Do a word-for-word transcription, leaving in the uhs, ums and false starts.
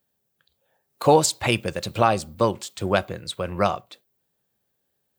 Coarse paper that applies bolt to weapons when rubbed.